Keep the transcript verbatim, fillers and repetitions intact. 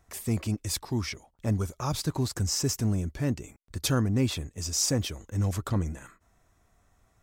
thinking is crucial, and with obstacles consistently impending, determination is essential in overcoming them.